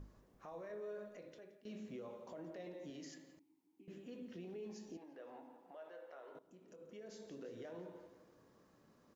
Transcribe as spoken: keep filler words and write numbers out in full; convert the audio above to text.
However attractive your content is, if it remains in the mother tongue, it appeals to the young